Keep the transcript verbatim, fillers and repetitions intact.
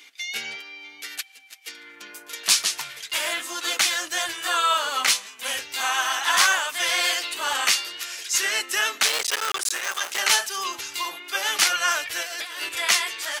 Elle voudrait bien d'un homme, mais pas avec toi. C'est un bijou, c'est vrai qu'elle a tout pour perdre la tête.